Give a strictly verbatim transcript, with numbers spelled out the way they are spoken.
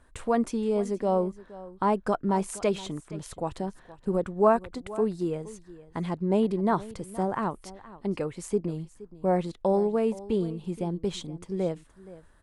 Twenty years ago, I got my station from a squatter who had worked it for years and had made enough to sell out and go to Sydney, where it had always been his ambition to live.